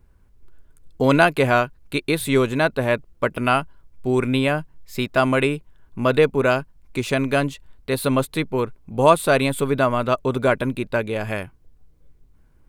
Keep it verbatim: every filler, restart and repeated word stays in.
ਉਨ੍ਹਾਂ ਕਿਹਾ ਕਿ ਇਸ ਯੋਜਨਾ ਤਹਿਤ ਪਟਨਾ, ਪੂਰਨੀਆ, ਸੀਤਾਮੜ੍ਹੀ, ਮਧੇਪੁਰਾ, ਕਿਸ਼ਨਗੰਜ ਤੇ ਸਮੱਸਤੀਪੁਰ ਬਹੁਤ ਸਾਰੀਆਂ ਸੁਵਿਧਾਵਾਂ ਦਾ ਉਦਘਾਟਨ ਕੀਤਾ ਗਿਆ ਹੈ।